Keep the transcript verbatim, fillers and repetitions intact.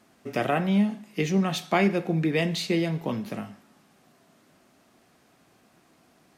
La Mediterrània és un espai de convivència i encontre.